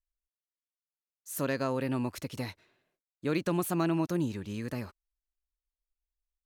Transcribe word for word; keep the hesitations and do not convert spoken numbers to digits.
それが俺の目的で頼朝様のもとにいる理由だよ。